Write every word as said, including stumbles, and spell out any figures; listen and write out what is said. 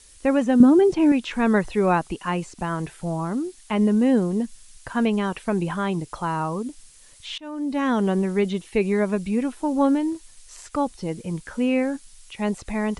There was a momentary tremor throughout the ice-bound form, and the moon, coming out from behind a cloud, shone down on the rigid figure of a beautiful woman, sculpted in clear, transparent